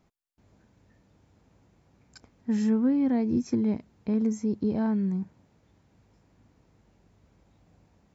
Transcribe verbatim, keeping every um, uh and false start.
живые родители эльзы и анны